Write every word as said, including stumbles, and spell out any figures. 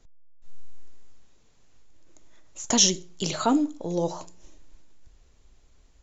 скажи ильхам лох